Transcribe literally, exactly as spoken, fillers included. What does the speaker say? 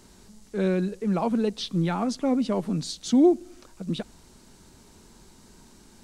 äh, im Laufe des letzten Jahres, glaube ich, auf uns zu, hat mich